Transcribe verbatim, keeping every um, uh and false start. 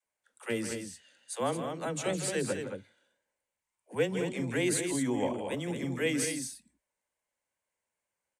crazy. So I'm I'm trying to say like, like when you embrace who you are, when you embrace